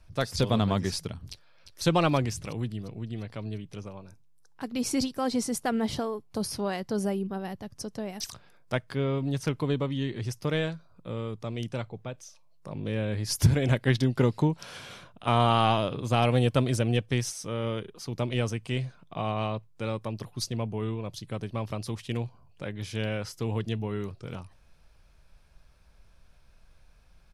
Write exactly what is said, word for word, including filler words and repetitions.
Tak třeba na magistra. Třeba na magistra, uvidíme, uvidíme, kam mě vítr zavane. A když jsi říkal, že jsi tam našel to svoje, to zajímavé, tak co to je? Tak mě celkově baví historie, tam je jí teda kopec, tam je historie na každém kroku a zároveň je tam i zeměpis, jsou tam i jazyky a teda tam trochu s nima bojuju, například teď mám francouzštinu, takže s tou hodně bojuju teda.